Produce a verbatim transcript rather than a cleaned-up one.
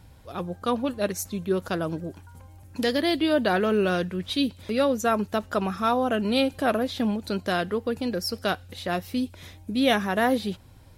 abokan hulɗar studio Kalangu. Daga rediyo Dalol Duci yau za mu tafka muhawarar ne kan rashin mutunta dokokin da suka shafi biyan haraji